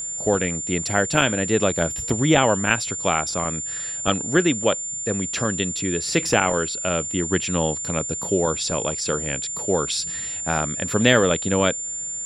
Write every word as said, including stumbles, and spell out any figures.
recording the entire time. And I did like a three hour masterclass on, on really what then we turned into the six hours of the original kind of the core Sell It Like Sirhan course. Um, and from there, we're like, you know what?